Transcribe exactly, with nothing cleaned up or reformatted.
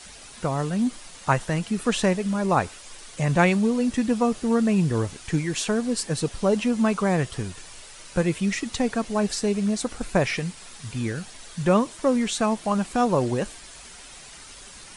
Darling, I thank you for saving my life, and I am willing to devote the remainder of it to your service as a pledge of my gratitude. But if you should take up life-saving as a profession, dear, don't throw yourself on a fellow with